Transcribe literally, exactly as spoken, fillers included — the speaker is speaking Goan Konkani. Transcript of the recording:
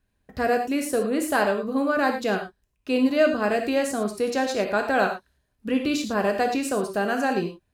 ठारांतली सगळीं सार्वभौम राज्यां केंद्रीय भारतीय संस्थेच्या शेकातळा ब्रिटीश भारताचीं संस्थानां जालीं.